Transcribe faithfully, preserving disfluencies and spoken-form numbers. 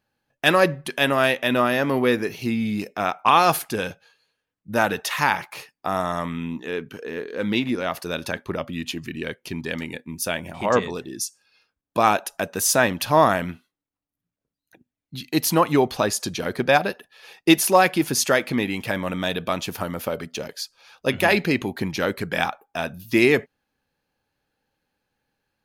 And I and I and I am aware that he uh, after that attack, um, immediately after that attack, put up a YouTube video condemning it and saying how he horrible did. it is. But at the same time, it's not your place to joke about it. It's like if a straight comedian came on and made a bunch of homophobic jokes. Like mm-hmm. gay people can joke about uh, their